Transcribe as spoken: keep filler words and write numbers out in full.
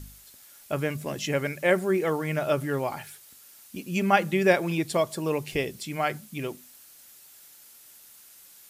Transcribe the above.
of influence you have in every arena of your life. You, you might do that when you talk to little kids. You might, you know,